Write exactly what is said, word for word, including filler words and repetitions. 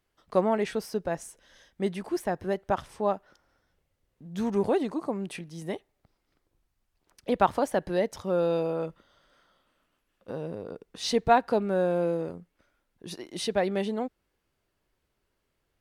comment les choses se passent. Mais du coup, ça peut être parfois douloureux, du coup, comme tu le disais. Et parfois, ça peut être, euh, euh, je sais pas, comme, euh, je je sais pas, imaginons